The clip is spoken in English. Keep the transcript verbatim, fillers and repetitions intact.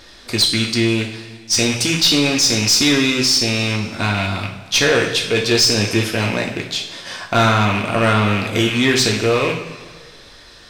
because we do same teaching, same series, same uh, church, but just in a different language. Um, around eight years ago,